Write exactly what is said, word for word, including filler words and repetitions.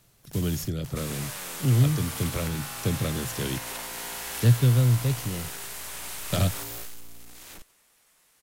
Spomeni si na pramen. Mm-hmm. A ten, ten pramen, ten pramen ste vy. Ďakujem veľmi pekne. A